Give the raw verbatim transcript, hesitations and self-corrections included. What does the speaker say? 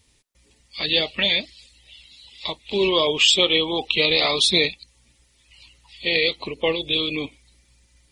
આજે આપણે અપૂર્વ અવસર એવો ક્યારે આવશે એ કૃપાળુ દેવનું